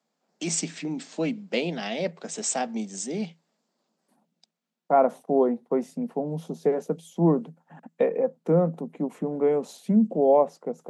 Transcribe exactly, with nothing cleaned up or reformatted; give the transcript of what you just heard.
Esse filme foi bem na época, você sabe me dizer? Cara, foi, foi sim, foi um sucesso absurdo. É, é tanto que o filme ganhou cinco Oscars,